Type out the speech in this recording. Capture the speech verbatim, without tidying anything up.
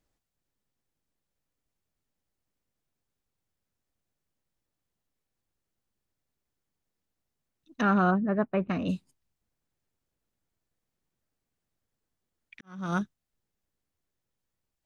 อ่าฮะเราจะไปไหนอ่าฮะ